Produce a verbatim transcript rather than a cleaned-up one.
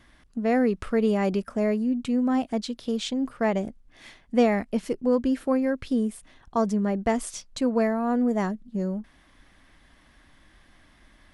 Very pretty, I declare. You do my education credit. There, if it will be for your peace, I'll do my best to wear on without you.